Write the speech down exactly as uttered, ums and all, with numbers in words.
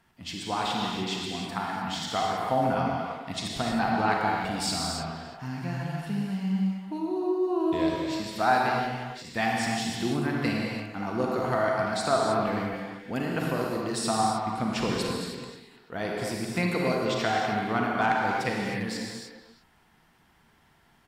And she's washing the dishes one time, and she's got her phone out, and she's playing that Black Eyed Peas song. I got a feeling, ooh. Yeah. She's vibing, she's dancing, she's doing her thing, and I look at her, and I start wondering, when in the fuck did this song become choice music, right? Because if you think about this track and you run it back like ten years,